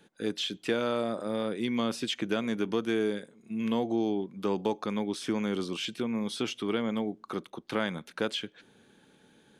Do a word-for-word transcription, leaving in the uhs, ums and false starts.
е, че тя а, има всички данни да бъде много дълбока, много силна и разрушителна, но в същото време много краткотрайна. Така че